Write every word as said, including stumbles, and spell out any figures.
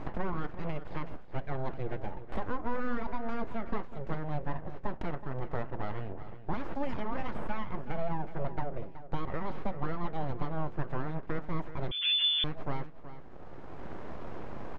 Or any text that I want you to get. So overall, I didn't answer your question, Tommy, but it was still kind of fun to talk about anyway. Last week, I really saw a video from Adobe that hosted while I did a demo for drawing process and a slash